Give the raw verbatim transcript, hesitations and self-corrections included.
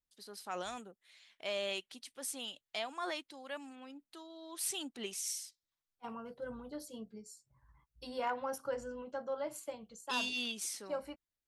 pessoas falando, é, que, tipo assim, é uma leitura muito simples. É uma leitura muito simples. E é umas coisas muito adolescentes, sabe? Que eu Isso. fico